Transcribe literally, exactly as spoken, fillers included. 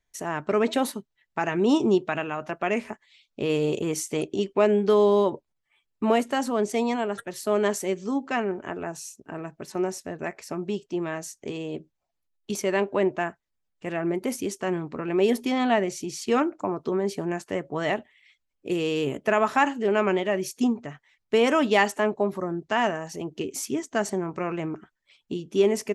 uh, provechoso para mí ni para la otra pareja. Eh, este, y cuando muestras o enseñan a las personas, educan a las, a las personas, ¿verdad?, que son víctimas eh, y se dan cuenta que realmente sí están en un problema. Ellos tienen la decisión, como tú mencionaste, de poder eh, trabajar de una manera distinta, pero ya están confrontadas en que sí estás en un problema y tienes que